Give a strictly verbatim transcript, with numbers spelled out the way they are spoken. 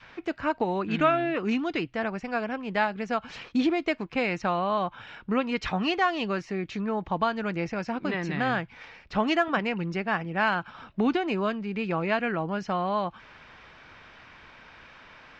설득하고 이럴 음. 의무도 있다라고 생각을 합니다. 그래서 이십일 대 국회에서 물론 이제 정의당이 이것을 중요 법안으로 내세워서 하고 네네. 있지만 정의당만의 문제가 아니라 모든 의원들이 여야를 넘어서